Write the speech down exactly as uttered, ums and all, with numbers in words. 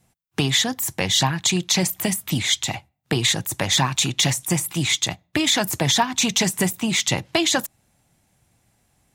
Pešec pešači čez cestišče. Pešec pešači čez cestišče. Pešec pešači čez cestišče. Pešec